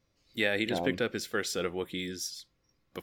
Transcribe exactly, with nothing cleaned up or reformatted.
Yeah, he just um, picked up his first set of Wookiees